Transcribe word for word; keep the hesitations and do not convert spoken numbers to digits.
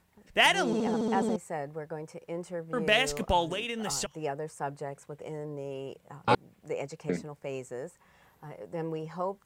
That we, um, as I said, we're going to interview basketball um, late in the, uh, the other subjects within the uh, the educational phases. Uh, then we hope